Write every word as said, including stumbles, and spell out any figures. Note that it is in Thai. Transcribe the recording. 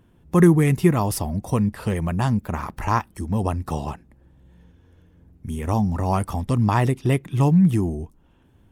บริเวณที่เราสองคนเคยมานั่งกราบพระอยู่เมื่อวันก่อนมีร่องรอยของต้นไม้เล็กๆล้มอยู่